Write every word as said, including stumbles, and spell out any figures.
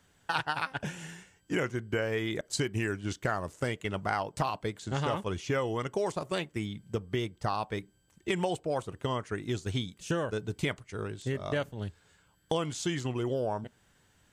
You know, today, sitting here just kind of thinking about topics and uh-huh. stuff for the show. And, of course, I think the, the big topic in most parts of the country is the heat. Sure. The, the temperature is it uh, definitely unseasonably warm.